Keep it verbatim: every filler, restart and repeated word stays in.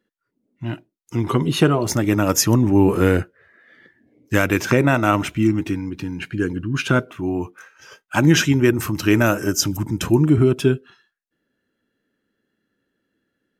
Ja. Nun komme ich ja noch aus einer Generation, wo äh, ja der Trainer nach dem Spiel mit den mit den Spielern geduscht hat, wo angeschrien werden vom Trainer äh, zum guten Ton gehörte.